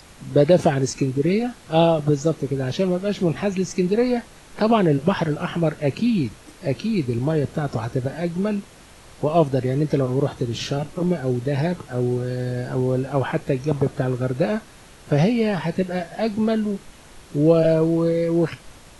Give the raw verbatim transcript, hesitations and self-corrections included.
بدافع عن اسكندريه. اه بالظبط كده، عشان ما بقاش منحاز لاسكندريه. طبعا البحر الاحمر اكيد اكيد الميه بتاعته هتبقى اجمل وافضل. يعني انت لو رحت للشرم او دهب او او او حتى الجنب بتاع الغردقه، فهي هتبقى اجمل و, و...